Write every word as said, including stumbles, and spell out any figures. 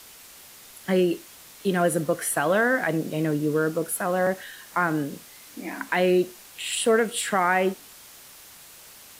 I, you know, as a bookseller, I, I know you were a bookseller. Um, yeah. I sort of try